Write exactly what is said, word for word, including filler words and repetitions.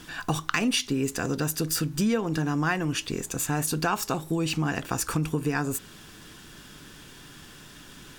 auch einstehst, also dass du zu dir und deiner Meinung stehst. Das heißt, du darfst auch ruhig mal etwas Kontroverses